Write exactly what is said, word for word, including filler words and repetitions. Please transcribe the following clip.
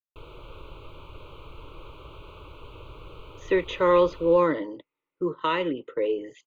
Sir Charles Warren, who highly praised